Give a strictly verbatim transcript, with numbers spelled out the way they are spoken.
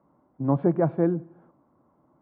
No sé qué hacer